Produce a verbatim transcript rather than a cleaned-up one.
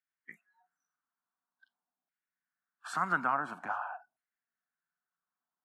Sons and daughters of God.